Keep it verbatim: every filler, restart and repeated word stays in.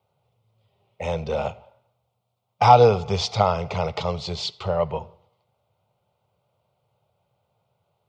And uh, out of this time kind of comes this parable.